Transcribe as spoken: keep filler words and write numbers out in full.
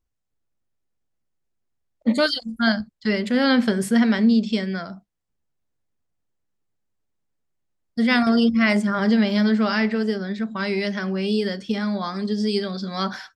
周杰伦，对，周杰伦粉丝还蛮逆天的，战斗力太强了，就每天都说，哎，周杰伦是华语乐坛唯一的天王，就是一种什么